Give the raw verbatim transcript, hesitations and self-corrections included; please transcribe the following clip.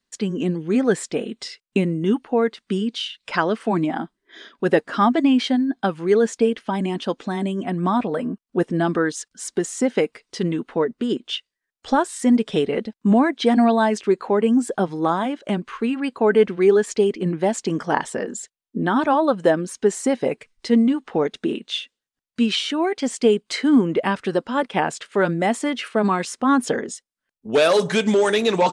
in real estate in Newport Beach, California, with a combination of real estate financial planning and modeling with numbers specific to Newport Beach, plus syndicated, more generalized recordings of live and pre-recorded real estate investing classes, not all of them specific to Newport Beach. Be sure to stay tuned after the podcast for a message from our sponsors. Well, good morning and welcome